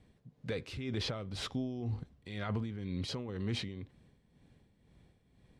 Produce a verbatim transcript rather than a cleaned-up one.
that kid that shot up the school, and I believe in somewhere in Michigan,